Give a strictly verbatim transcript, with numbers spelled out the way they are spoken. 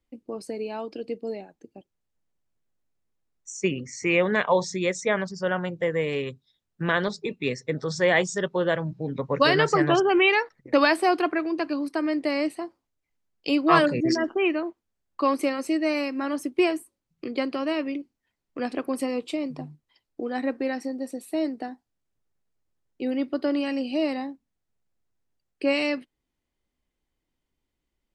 Tipo, sería otro tipo de Apgar. Sí, si es una, o si es cianosis solamente de manos y pies, entonces ahí se le puede dar un punto, porque Bueno, una pues cianosis. entonces mira, te voy a hacer otra pregunta que es justamente esa. Ah, Igual, ok, un sí. nacido con cianosis de manos y pies, un llanto débil, una frecuencia de ochenta, una respiración de sesenta y una hipotonía ligera, ¿qué